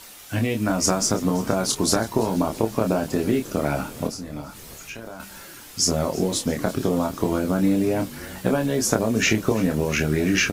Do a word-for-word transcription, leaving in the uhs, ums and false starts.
Hneď na zásadnú otázku, za koho ma pokladáte vy, ktorá odznela včera z ôsmej kapitoly Markovho evanjelia, evanjelista veľmi šikovne vložil Ježišov